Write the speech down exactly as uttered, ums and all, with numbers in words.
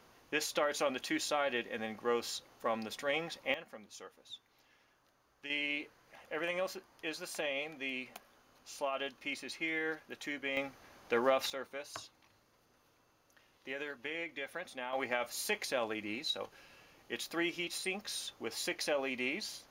This starts on the two-sided and then grows from the strings and from the surface. The everything else is the same. The slotted pieces here, the tubing, the rough surface. The other big difference, now we have six L E Ds. So it's three heat sinks with six L E Ds.